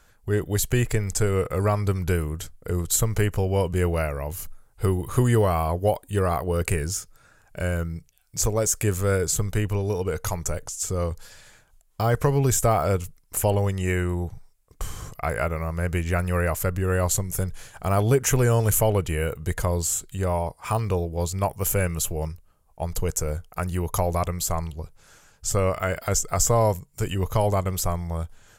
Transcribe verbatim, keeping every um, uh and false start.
we're, we're speaking to a random dude who some people won't be aware of, who, who you are, what your artwork is. Um, so let's give uh, some people a little bit of context. So I probably started following you, I, I don't know, maybe January or February or something, and I literally only followed you because your handle was not the famous one on Twitter, and you were called Adam Sandler. So I, I, I saw that you were called Adam Sandler,